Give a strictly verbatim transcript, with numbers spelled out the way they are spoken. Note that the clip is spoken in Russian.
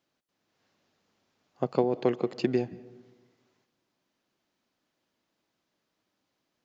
а кого только к тебе